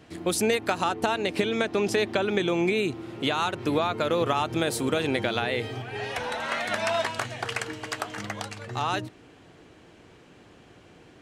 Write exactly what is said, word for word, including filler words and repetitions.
उसने कहा था निखिल मैं तुमसे कल मिलूंगी, यार दुआ करो रात में सूरज निकल आए। आज